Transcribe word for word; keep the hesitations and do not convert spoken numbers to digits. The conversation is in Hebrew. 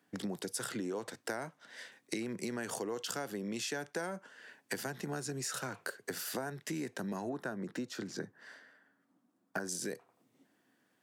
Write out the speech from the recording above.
דמות, אתה צריך להיות אתה, עם, עם היכולות שלך ועם מי שאתה, הבנתי מה זה משחק, הבנתי את המהות האמיתית של זה. אז